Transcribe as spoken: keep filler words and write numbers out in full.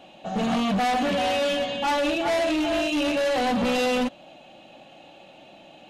दीवाने आई नहीं रहे